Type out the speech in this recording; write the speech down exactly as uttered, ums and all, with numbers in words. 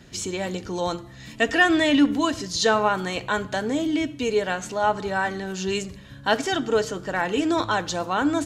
В сериале «Клон» экранная любовь с Джованной Антонелли переросла в реальную жизнь. Актер бросил Каролину, а Джованна